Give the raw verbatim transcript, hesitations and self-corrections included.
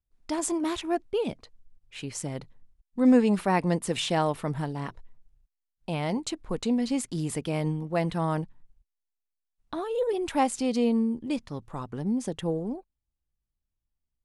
"Doesn't matter a bit," she said, removing fragments of shell from her lap. And, to put him at his ease again, went on, "Are you interested in little problems at all?"